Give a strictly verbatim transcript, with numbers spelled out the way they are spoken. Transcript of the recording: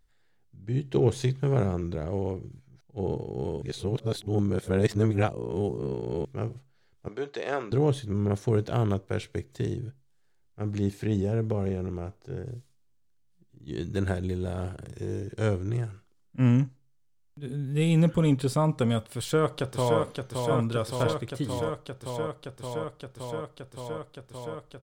Byt åsikt med varandra och och så att stå med för det och, och man, man behöver inte ändra åsikt, men man får ett annat perspektiv. Man blir friare bara genom att eh, den här lilla eh, övningen. Mm. Det är inne på det intressanta med att försöka ta, försöka ta, ta andras försöka perspektiv. Ta, försöka ta, försöka ta, försöka ta, försöka ta, försöka ta.